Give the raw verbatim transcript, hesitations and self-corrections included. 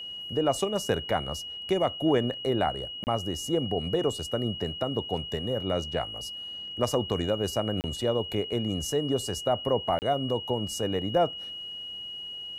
de las zonas cercanas que evacúen el área. Más de cien bomberos están intentando contener las llamas. Las autoridades han anunciado que el incendio se está propagando con celeridad.